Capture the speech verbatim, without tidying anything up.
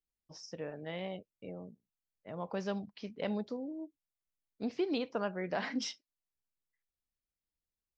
mostra, né? Eu, é uma coisa que é muito infinita, na verdade.